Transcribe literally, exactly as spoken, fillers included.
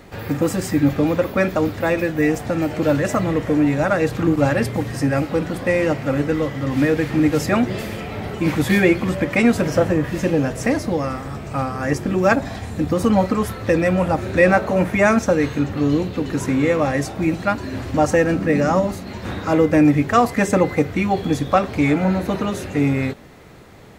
Entonces, si nos podemos dar cuenta, un tráiler de esta naturaleza no lo podemos llegar a estos lugares, porque si dan cuenta ustedes a través de, lo, de los medios de comunicación, inclusive vehículos pequeños se les hace difícil el acceso a, a este lugar. Entonces nosotros tenemos la plena confianza de que el producto que se lleva a Escuintla va a ser entregado a los damnificados, que es el objetivo principal que hemos nosotros eh,